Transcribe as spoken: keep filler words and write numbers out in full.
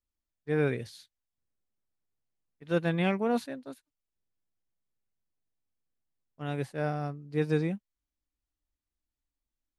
diez de diez. ¿Y tú tenías alguna así entonces? Una que sea diez de diez.